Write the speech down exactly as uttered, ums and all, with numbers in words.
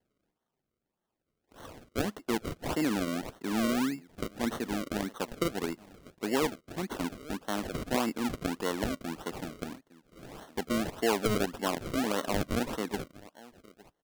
Back at Cinnamon, Irene, Pensible and Sapori, the word pension implies a foreign instinct their local system. The being four words while similar are also